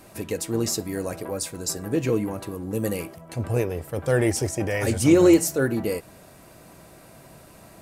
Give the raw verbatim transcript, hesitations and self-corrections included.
If it gets really severe like it was for this individual, you want to eliminate. Completely, for thirty, sixty days. Ideally, it's thirty days.